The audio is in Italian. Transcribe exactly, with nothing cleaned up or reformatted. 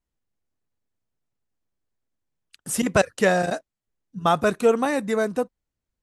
Sì, perché, ma perché ormai è diventato